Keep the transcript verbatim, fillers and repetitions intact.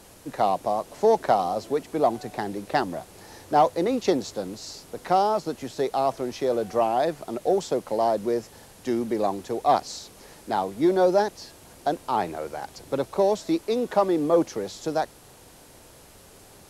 car park for cars which belong to Candid Camera. Now, in each instance, the cars that you see Arthur and Sheila drive and also collide with do belong to us. Now, you know that, and I know that. But of course, the incoming motorists to that